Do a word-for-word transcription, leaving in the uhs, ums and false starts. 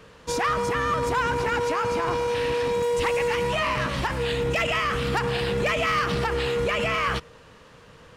Shout, shout, shout, shout, shout, shout. Take it back, yeah, yeah, yeah, yeah, yeah, yeah, yeah.